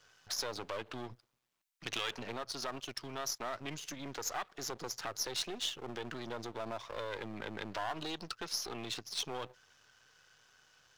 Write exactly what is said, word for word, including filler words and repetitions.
ja, sobald du mit Leuten enger zusammen zu tun hast, na, nimmst du ihm das ab, ist er das tatsächlich? Und wenn du ihn dann sogar noch äh, im, im, im wahren Leben triffst und nicht jetzt nicht nur